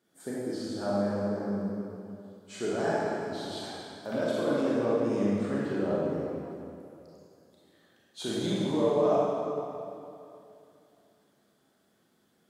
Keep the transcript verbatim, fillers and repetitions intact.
think this is how men and women should act. This is, and that's what I mean about being imprinted on you. So you grow up